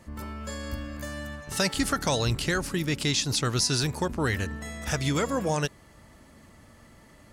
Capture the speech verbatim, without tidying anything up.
Thank you for calling Carefree Vacation Services Incorporated. Have you ever wanted